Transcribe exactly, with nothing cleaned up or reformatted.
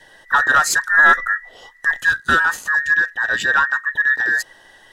Agraciada, porque ela foi diretora-geral da comunidade.